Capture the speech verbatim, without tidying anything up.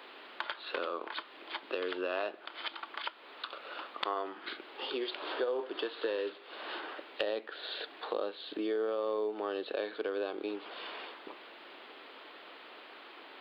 So there's that. Um, here's the scope. It just says x plus zero minus x, whatever that means.